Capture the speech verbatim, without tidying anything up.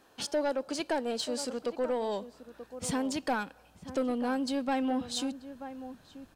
人がろくじかん練習するところをさんじかん、人の何十倍も集